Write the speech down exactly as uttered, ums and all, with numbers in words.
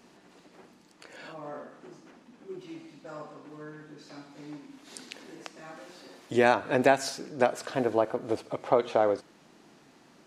Or would you develop a word or something to establish it? Yeah, and that's that's kind of like a, the approach I was